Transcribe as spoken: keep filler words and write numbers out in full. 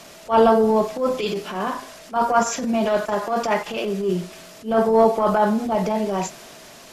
Walau putih pa, bakwa semenota kota kegi, logo pa bamunga dangas.